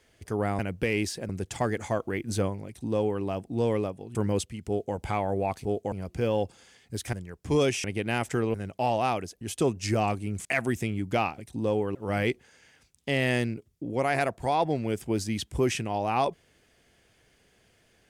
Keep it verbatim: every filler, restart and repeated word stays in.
around a base and the target heart rate zone, like lower level, lower level for most people, or power walking or uphill is kind of your push and getting after it a little. And then all out is you're still jogging for everything you got, like lower, right? And what I had a problem with was these push and all out.